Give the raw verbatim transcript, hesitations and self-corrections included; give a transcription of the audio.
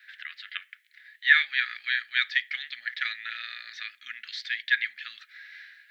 efteråt såklart. Ja, och jag, och jag, och jag tycker inte man kan uh, så här, understryka nog hur